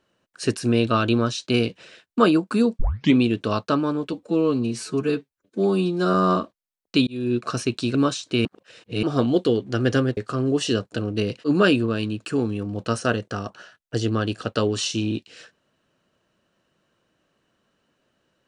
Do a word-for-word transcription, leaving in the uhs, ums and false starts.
説明がありまして、まあ、よくよく見ると頭のところにそれっぽいなっていう化石がいまして、えー、まあ、元ダメダメで看護師だったので、うまい具合に興味を持たされた始まり方をし、